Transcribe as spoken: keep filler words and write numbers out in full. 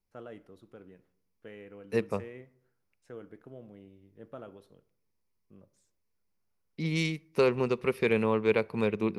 saladito súper bien, pero el Epa. dulce se vuelve como muy empalagoso. No sé. Y todo el mundo prefiere no volver a comer dulce.